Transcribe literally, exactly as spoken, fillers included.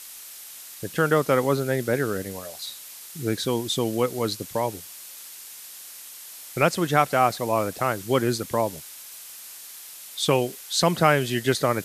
It turned out that it wasn't any better anywhere else. Like, so, so what was the problem? And that's what you have to ask a lot of the times. What is the problem? So sometimes you're just on a